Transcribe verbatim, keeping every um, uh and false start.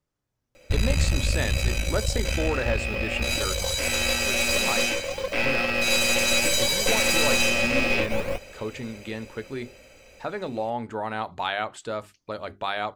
It makes some sense. If, let's say Florida has some additional dirt on it, which is height. You know, if you want to like be in coaching again quickly, having a long, drawn-out buyout stuff, like like buyout